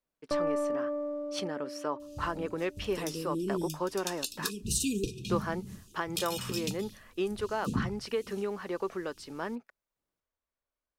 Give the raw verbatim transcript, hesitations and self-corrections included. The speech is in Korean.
청했으나 신하로서 광해군을 피할 수 없다고 거절하였다. 또한 반정 후에는 인조가 관직에 등용하려고 불렀지만